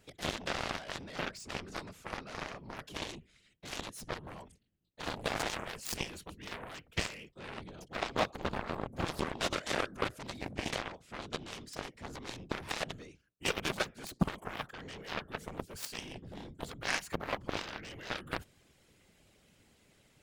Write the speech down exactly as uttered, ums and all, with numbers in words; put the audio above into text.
and, uh, and Eric's name is on the front uh, marquee, and it's spelled wrong. And uh, C is supposed to be O R I K. There you go. Welcome home. That's our mother Eric Griffin to you for the namesake, because I mean, there had to be. Yeah, but there's like this punk rocker named Eric Griffin with a C. There's a basketball player named Eric Griffin.